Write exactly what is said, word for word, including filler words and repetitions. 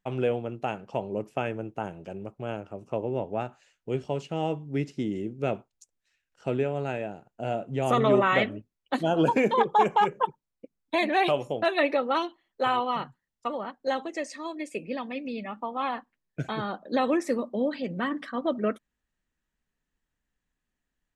ความเร็วมันต่างของรถไฟมันต่างกันมากๆครับเขาก็บอกว่าโอ้ยเขาชอบวิถีแบบเขาเรียกว่าอะไรอ่ะเอ่อย้อนยุ Solo คแบบ Life นี้มากเลย เห็นไหมครับผม มันเหมือนกับว่าเราอ่ะเขาบอกว่าเราก็จะชอบในสิ่งที่เราไม่มีเนาะเพราะว่าเออเราก็รู้สึกว่าโอ้เห็นบ้านเขาแบบรถ